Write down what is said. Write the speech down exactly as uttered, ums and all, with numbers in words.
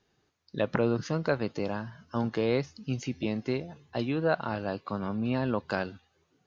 La producción cafetera, aunque es incipiente, ayuda a la economía local.